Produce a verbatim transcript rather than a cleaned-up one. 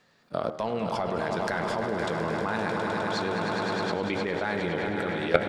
ต้องคอยบริหารจัดการข้อมูลจำนวนมากซึ่งเพราะว่า Big Data นี่มันขึ้นกันเยอะ